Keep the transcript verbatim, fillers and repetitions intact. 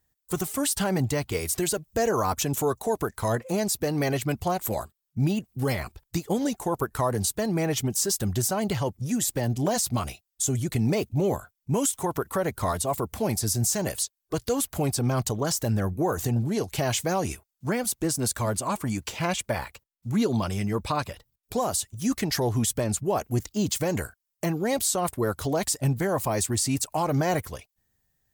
For the first time in decades, there's a better option for a corporate card and spend management platform. Meet Ramp, the only corporate card and spend management system designed to help you spend less money so you can make more. Most corporate credit cards offer points as incentives, but those points amount to less than their worth in real cash value. Ramp's business cards offer you cash back, real money in your pocket. Plus, you control who spends what with each vendor. And Ramp's software collects and verifies receipts automatically.